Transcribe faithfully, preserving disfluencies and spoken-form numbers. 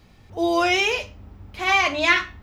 อุ๊ยแค่เนี้ย